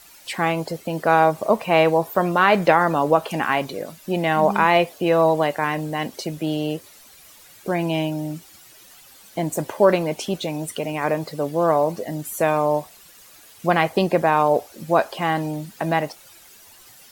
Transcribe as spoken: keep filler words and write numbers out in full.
trying to think of, okay, well, for my Dharma, what can I do? You know, mm-hmm. I feel like I'm meant to be bringing and supporting the teachings, getting out into the world. And so when I think about what can a meditator